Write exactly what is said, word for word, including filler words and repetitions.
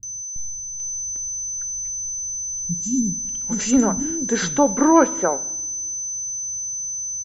афина ты что бросил